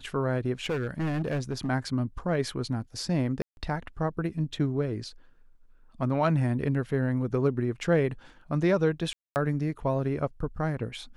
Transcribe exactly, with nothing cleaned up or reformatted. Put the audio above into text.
variety of sugar, and as this maximum price was not the same, they attacked property in two ways. On the one hand, interfering with the liberty of trade, on the other, disregarding the equality of proprietors.